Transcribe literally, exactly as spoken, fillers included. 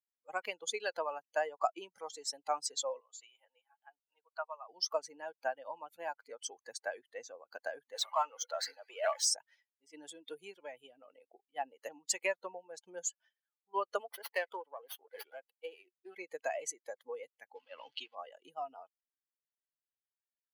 rakentui sillä tavalla, että tämä, joka improsi sen tanssisoolon siihen, niin hän, hän niin kuin tavallaan uskalsi näyttää ne omat reaktiot suhteessa tämä yhteisöön, vaikka tämä yhteisö kannustaa siinä vieressä. Niin siinä syntyi hirveän hieno niin kuin jännite, mutta se kertoo mun mielestä myös luottamuksesta ja turvallisuudesta, että ei yritetä esittää, että voi että kun meillä on kivaa ja ihanaa.